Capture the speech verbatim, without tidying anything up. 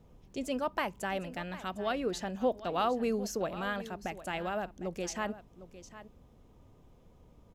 จริงๆก็แปลกใจเหมือนกันนะคะเพราะว่าอยู่ชั้นหกแต่ว่าวิวสวยมากเลยค่ะแปลกใจว่าแบบโลเคชั่น